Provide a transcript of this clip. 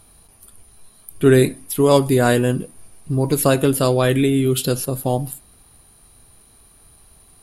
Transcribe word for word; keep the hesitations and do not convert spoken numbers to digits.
Today, throughout the island, motorcycles are widely used as a form of transport.